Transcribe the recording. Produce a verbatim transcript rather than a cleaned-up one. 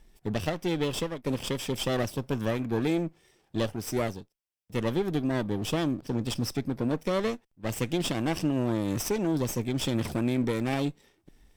ובחרתי באר שבע כי אני חושב שאפשר לעשות פה דברים גדולים לאוכלוסייה הזאת. תל אביב לדוגמה, בירושלים, זאת אומרת יש מספיק מקומות כאלה, והעסקים שאנחנו עשינו זה עסקים שנכונים בעיניי